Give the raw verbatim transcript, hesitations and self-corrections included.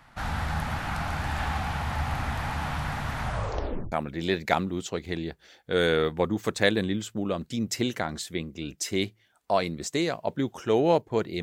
Det er lidt et gammelt udtryk, Helge, øh, hvor du fortalte en lille smule om din tilgangsvinkel til at investere og blive klogere på et